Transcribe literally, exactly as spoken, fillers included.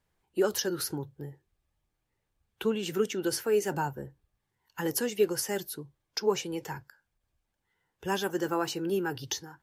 i odszedł smutny. Tuliś wrócił do swojej zabawy, ale coś w jego sercu czuło się nie tak. Plaża wydawała się mniej magiczna,